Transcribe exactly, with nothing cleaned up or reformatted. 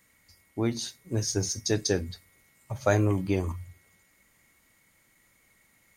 Which necessitated a final game.